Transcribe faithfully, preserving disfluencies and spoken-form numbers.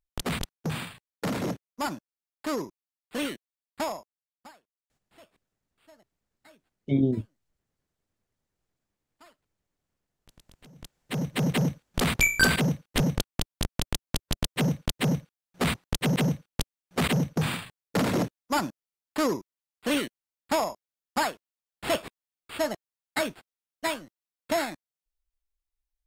One, two, three, four, five, six, seven, eight, nine. One, two, three, four, five, six, seven, eight, nine, ten.